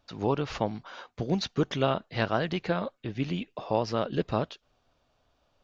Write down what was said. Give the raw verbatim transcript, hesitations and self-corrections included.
wurde vom Brunsbütteler Heraldiker Willi Horsa-Lippert